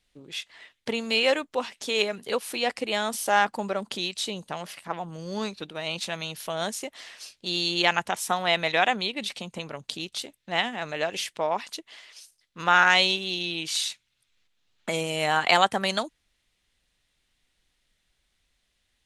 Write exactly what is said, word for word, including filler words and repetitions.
Primeiro porque eu fui a criança com bronquite, então eu ficava muito doente na minha infância, e a natação é a melhor amiga de quem tem bronquite, né? É o melhor esporte, mas é, ela também não